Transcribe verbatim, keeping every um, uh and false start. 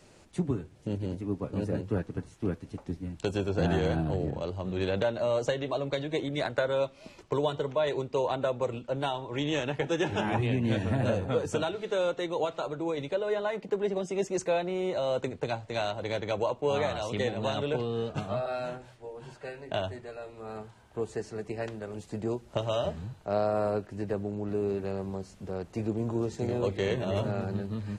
cuba mm-hmm. cuba buat konsert mm-hmm. itulah daripada situlah tercetusnya tercetus ha, idea oh ya. Alhamdulillah. Dan uh, saya dimaklumkan juga ini antara peluang terbaik untuk anda berenam reunion katanya. Ha, reunion. Selalu kita tengok watak berdua ini, kalau yang lain kita boleh kongsikan sikit sekarang ni uh, tengah tengah tengah tengah buat apa ha, kan okey abang dulu uh, sekarang ni kita uh. dalam uh, proses latihan dalam studio. Uh-huh. Uh, kita dah bermula dalam mas, dah tiga minggu rasanya. Okey. Uh, uh,